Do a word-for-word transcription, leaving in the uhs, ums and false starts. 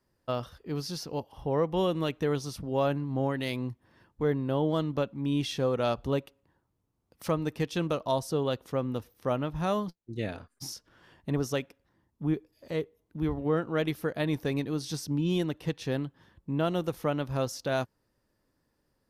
Ugh, it was just horrible. And like there was this one morning where no one but me showed up, like from the kitchen, but also like from the front of house. Yeah. And it was like we it, we weren't ready for anything, and it was just me in the kitchen, none of the front of house staff.